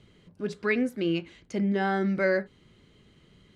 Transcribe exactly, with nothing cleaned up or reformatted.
Which brings me to number